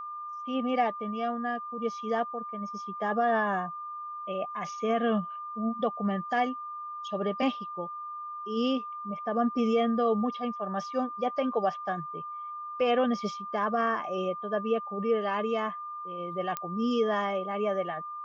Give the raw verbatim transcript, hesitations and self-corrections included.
Sí, mira, tenía una curiosidad porque necesitaba eh, hacer un documental sobre México y me estaban pidiendo mucha información. Ya tengo bastante, pero necesitaba eh, todavía cubrir el área eh, de la comida, el área de la